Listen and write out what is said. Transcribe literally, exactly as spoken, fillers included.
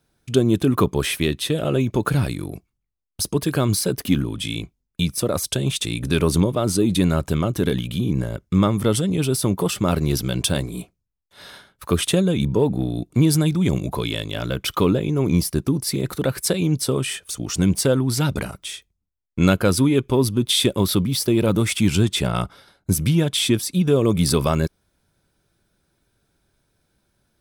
Jeżdżę nie tylko po świecie, ale i po kraju. Spotykam setki ludzi i coraz częściej, gdy rozmowa zejdzie na tematy religijne, mam wrażenie, że są koszmarnie zmęczeni. W Kościele i Bogu nie znajdują ukojenia, lecz kolejną instytucję, która chce im coś w słusznym celu zabrać. Nakazuje pozbyć się osobistej radości życia, zbijać się w zideologizowane